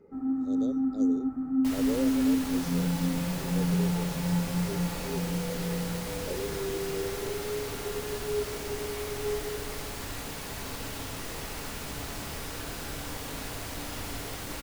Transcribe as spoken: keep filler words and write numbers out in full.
হনম আৰু অৱৰোহণম হৈছে